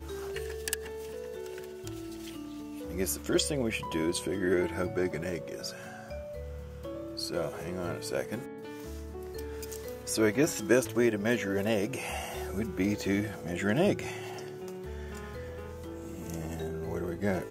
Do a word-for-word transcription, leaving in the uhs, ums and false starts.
I guess the first thing we should do is figure out how big an egg is. So, hang on a second. So I guess the best way to measure an egg would be to measure an egg. And what do we got?